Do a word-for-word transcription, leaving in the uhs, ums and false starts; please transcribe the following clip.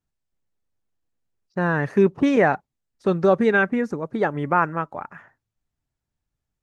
ใช่คือพี่อ่ะส่วนตัวพี่นะพี่รู้สึกว่าพี่อยากมีบ้านมากกว่า